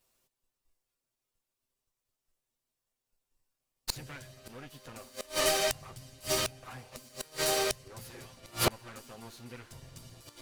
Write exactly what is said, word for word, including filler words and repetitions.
先輩、乗り切ったな。あ、はい。よせよ。このパイロットはもう死んでる。